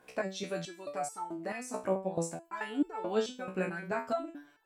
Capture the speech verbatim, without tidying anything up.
expectativa de votação dessa proposta ainda hoje pelo plenário da Câmara,